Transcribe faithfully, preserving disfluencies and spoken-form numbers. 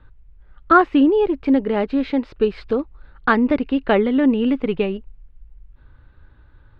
ఆ సీనియర్ ఇచ్చిన గ్రాడ్యుయేషన్ స్పీచ్తో అందరికీ కళ్ళల్లో నీళ్లు తిరిగాయి.